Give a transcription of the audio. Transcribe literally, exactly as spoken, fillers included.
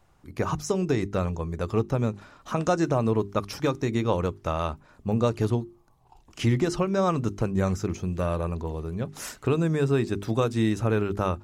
이렇게 합성돼 있다는 겁니다. 그렇다면 한 가지 단어로 딱 축약되기가 어렵다. 뭔가 계속 길게 설명하는 듯한 뉘앙스를 준다라는 거거든요. 그런 의미에서 이제 두 가지 사례를 다